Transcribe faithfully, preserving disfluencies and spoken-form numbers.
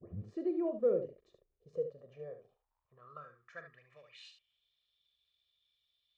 "Consider your verdict," he said to the jury, in a low, trembling voice.